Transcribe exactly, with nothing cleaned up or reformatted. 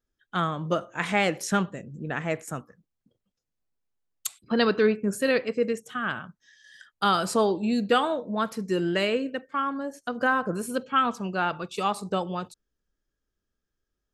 Um, but I had something, you know, I had something. Point number three, consider if it is time. Uh, so you don't want to delay the promise of God, because this is a promise from God, but you also don't want to